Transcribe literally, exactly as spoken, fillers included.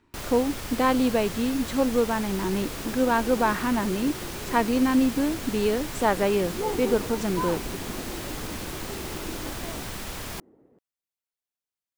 खौ दालि बायदि झलबो बानायनानै गोबा गोबा हानानै साग्लिनानैबो बेयो जाजायो बेदरफोरजोंबो।